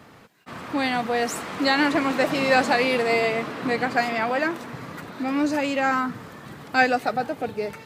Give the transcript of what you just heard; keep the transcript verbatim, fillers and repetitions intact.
Bueno, pues ya nos hemos decidido a salir de, de casa de mi abuela. Vamos a ir a, a ver los zapatos porque